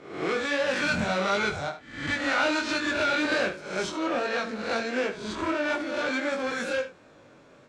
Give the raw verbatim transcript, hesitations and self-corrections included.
غيرتها معناتها بني على جديد تعليمات. اشكرها اللي يعطي تعليمات، شكون اللي يعطي تعليمات ورسائل؟